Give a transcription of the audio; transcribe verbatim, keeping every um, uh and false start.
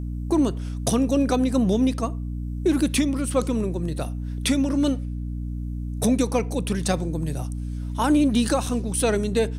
그러면 건건감리가 뭡니까? 이렇게 되물을 수밖에 없는 겁니다. 되물으면 공격할 꼬투리를 잡은 겁니다. 아니 네가 한국 사람인데